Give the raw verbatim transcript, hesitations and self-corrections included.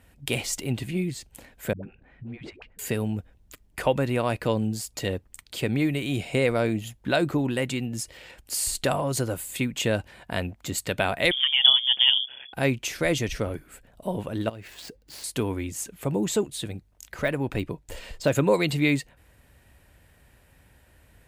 guest interviews from music, film, comedy icons to community heroes, local legends, stars of the future, and just about everything. A treasure trove of life's stories from all sorts of incredible people. So for more interviews,